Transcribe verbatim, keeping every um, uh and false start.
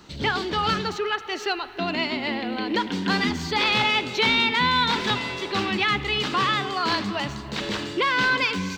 Dondolando sulla stessa mattonella, no, non essere geloso, siccome gli altri fanno questo, non è